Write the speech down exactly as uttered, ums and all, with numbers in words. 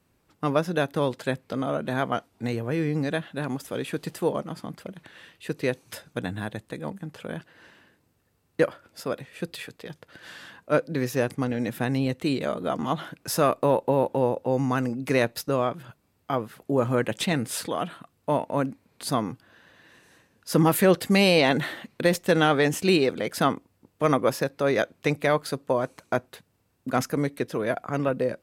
Man var sådär tolv tretton år. Det här var, nej, jag var ju yngre. Det här måste vara sjuttiotvå och sånt var det. sjuttioett var den här rättegången, tror jag. Ja, så var det. sjuttio sjuttioett. Det vill säga att man är ungefär nio tio år gammal. Så, och, och, och, och man greps då av, av oerhörda känslor. Och, och som, som har följt med en resten av ens liv liksom, på något sätt. Och jag tänker också på att, att ganska mycket, tror jag, handlar det